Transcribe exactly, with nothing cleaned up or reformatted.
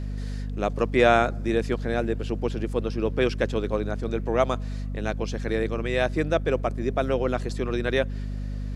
La propia Dirección General de Presupuestos y Fondos Europeos, que ha hecho de coordinación del programa en la Consejería de Economía y Hacienda, pero participan luego en la gestión ordinaria